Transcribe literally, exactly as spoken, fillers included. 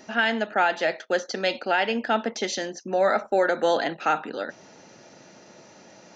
behind the project was to make gliding competitions more affordable and popular.